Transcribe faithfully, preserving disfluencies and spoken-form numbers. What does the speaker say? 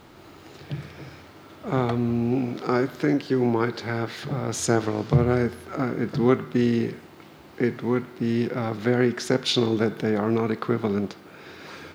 Um, I think you might have uh, several, but I, uh, it would be it would be uh, very exceptional that they are not equivalent.